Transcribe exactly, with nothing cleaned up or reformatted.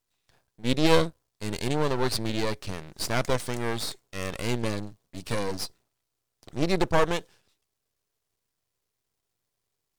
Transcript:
Media and anyone that works in media can snap their fingers and amen, because media department,